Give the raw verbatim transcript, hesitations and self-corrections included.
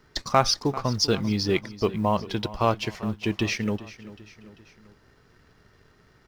classical concert music but marked a departure from traditional